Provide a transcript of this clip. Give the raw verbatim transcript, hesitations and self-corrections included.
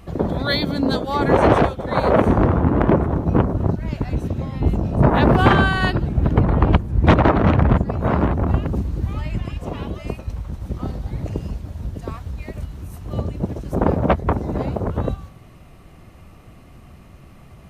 braving the waters of Shoal Creek. Have fun! Lightly tapping on the dock here to slowly push us backwards, okay?